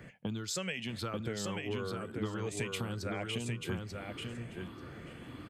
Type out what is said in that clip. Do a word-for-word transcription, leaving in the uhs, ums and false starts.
And there's some agents out and there some agents where out there the real estate transaction, the real estate transaction. It,